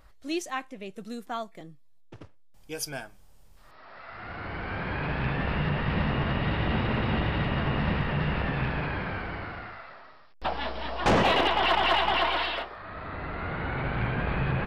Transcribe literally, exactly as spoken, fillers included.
Please activate the Blue Falcon. Yes, ma'am.